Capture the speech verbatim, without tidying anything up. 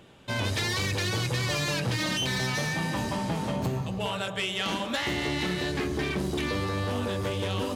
I wanna be your man.